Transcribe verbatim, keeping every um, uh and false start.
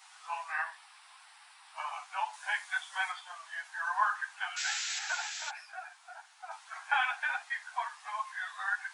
Hello there. Uh, don't take this medicine if you're allergic to it. How the hell are you going to know if you're allergic?